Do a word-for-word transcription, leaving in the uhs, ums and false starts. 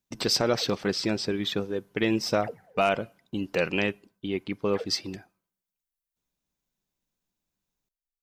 En dicha sala se ofrecían servicios de prensa, bar, internet y equipo de oficina.